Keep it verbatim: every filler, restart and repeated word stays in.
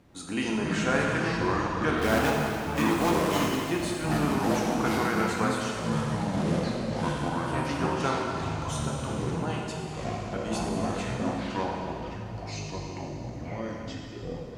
с глиняными шариками, пергамент и вот единственную ручку, которая нашлась в штанах. Я видел там пустоту, понимаете? Объяснил мальчик. Пустоту, понимаете?